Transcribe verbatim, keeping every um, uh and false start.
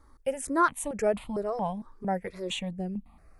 "It is not so dreadful at all," Margaret had assured them.